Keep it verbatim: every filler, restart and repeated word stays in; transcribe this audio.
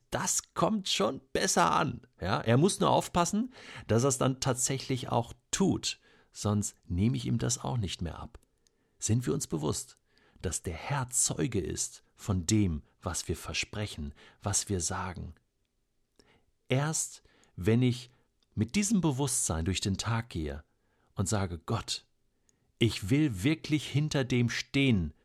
das kommt schon besser an. Ja, er muss nur aufpassen, dass er es dann tatsächlich auch tut, sonst nehme ich ihm das auch nicht mehr ab. Sind wir uns bewusst, dass der Herr Zeuge ist von dem, was wir versprechen, was wir sagen? Erst wenn ich mit diesem Bewusstsein durch den Tag gehe und sage, Gott, ich will wirklich hinter dem stehen,